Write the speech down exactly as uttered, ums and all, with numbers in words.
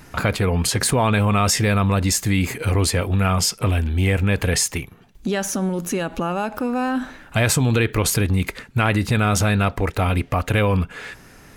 Páchateľom sexuálneho násilia na mladistvých hrozia u nás len mierne tresty. Ja som Lucia Plaváková. A ja som Ondrej Prostredník. Nájdete nás aj na portáli Patreon.